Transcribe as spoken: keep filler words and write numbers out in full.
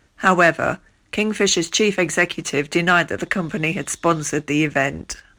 However, Kingfisher's chief executive denied that the company had sponsored the event.